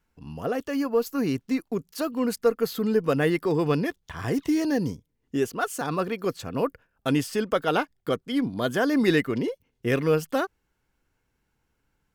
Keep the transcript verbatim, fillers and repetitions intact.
मलाई त यो वस्तु यति उच्च गुणस्तरको सुनले बनाइएको हो भन्ने थाहै थिएन नि। यसमा सामग्रीको छनोट अनि शिल्पकला कति मजाले मिलेको नि, हेर्नुहोस् त।